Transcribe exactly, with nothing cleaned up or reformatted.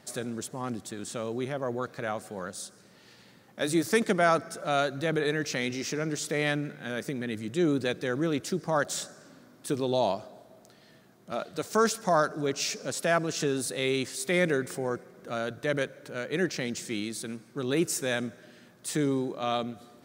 and responded to. So we have our work cut out for us. As you think about uh, debit interchange, you should understand, and I think many of you do, that there are really two parts to the law. Uh, the first part, which establishes a standard for uh, debit uh, interchange fees and relates them to um,